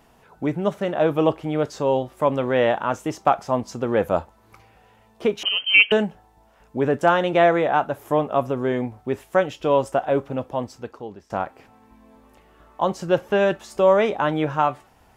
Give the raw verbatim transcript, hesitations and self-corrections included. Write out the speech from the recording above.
with nothing overlooking you at all from the rear as this backs onto the river. Kitchen with a dining area at the front of the room with French doors that open up onto the cul-de-sac. Onto the third story, and you have